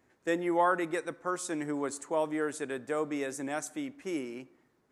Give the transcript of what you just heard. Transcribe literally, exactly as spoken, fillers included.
than you are to get the person who was twelve years at Adobe as an S V P